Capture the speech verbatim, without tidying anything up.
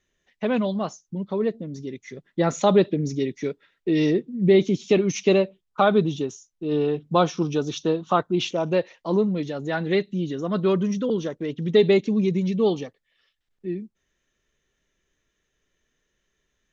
Hemen olmaz. Bunu kabul etmemiz gerekiyor. Yani sabretmemiz gerekiyor. Ee, belki iki kere, üç kere kaybedeceğiz. Ee, başvuracağız. İşte farklı işlerde alınmayacağız. Yani red diyeceğiz. Ama dördüncüde olacak belki. Bir de belki bu yedincide olacak. Ee,